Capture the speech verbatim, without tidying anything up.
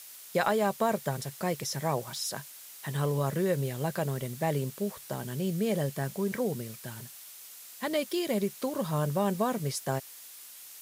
ja ajaa partaansa kaikessa rauhassa. Hän haluaa ryömiä lakanoiden väliin puhtaana niin mieleltään kuin ruumiltaan. Hän ei kiirehdi turhaan, vaan varmistaa,